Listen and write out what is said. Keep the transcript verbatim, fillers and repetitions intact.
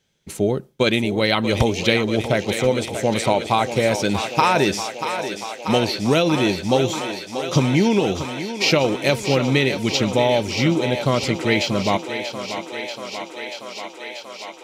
for it. But anyway, I'm your host, Jay, at Wolfpack Performance, Performance Talk Podcast, and hottest, most relative, most communal show, F one Minute, which involves you and the content creation about